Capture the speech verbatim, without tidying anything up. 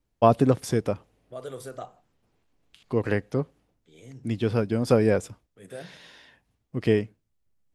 Battle of Z. Battle of Z. Correcto. Bien. Ni yo, sa- yo no sabía eso. ¿Viste? Ok.